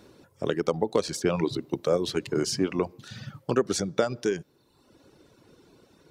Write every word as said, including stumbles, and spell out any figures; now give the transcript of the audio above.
a la que tampoco asistieron los diputados, hay que decirlo, un representante